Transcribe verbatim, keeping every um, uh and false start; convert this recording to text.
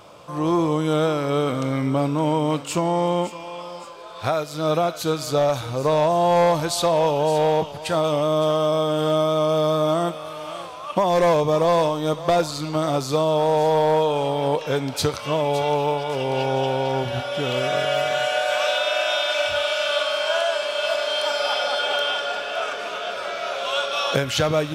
روی من و تو حضرت زهرا حساب کرد، ما را برای بزم عزا انتخاب کرد. امشب